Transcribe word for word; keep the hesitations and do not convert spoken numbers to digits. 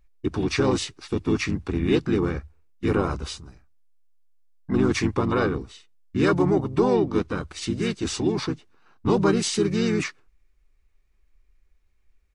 и получалось что-то очень приветливое и радостное. Мне очень понравилось. Я бы мог долго так сидеть и слушать, но Борис Сергеевич